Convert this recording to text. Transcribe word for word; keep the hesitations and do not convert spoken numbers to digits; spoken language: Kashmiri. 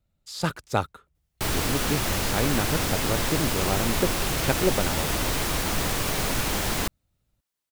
سخ ژکھ ! وُچھمُت زِ ہمسایہ نفر ستور کٮ۪ن دیوارن پٮ۪ٹھ شکلہٕ بناوان۔